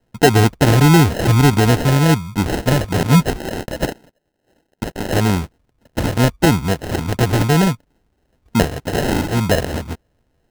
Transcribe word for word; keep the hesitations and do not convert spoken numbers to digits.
उपभोक्ताहरूले हाम्रो व्यवसायलाई विश्वास गर्नुहुन्छ। हामी पर्याप्त नोक्सान त गर्दैन।